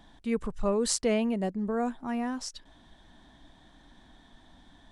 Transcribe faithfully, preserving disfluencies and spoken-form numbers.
"Do you propose staying in Edinburgh?" I asked.